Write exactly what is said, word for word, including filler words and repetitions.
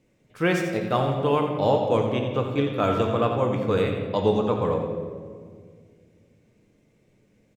ট্ৰেষ্ট একাউণ্টৰ অকৰ্তৃত্বশীল কাৰ্যকলাপৰ বিষয়ে অৱগত কৰক